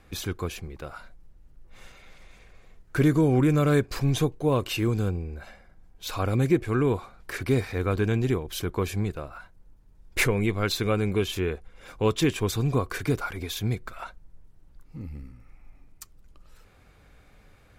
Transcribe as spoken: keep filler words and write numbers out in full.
있을 것입니다. 그리고 우리나라의 풍속과 기후는 사람에게 별로 크게 해가 되는 일이 없을 것입니다. 병이 발생하는 것이 어찌 조선과 크게 다르겠습니까? 음.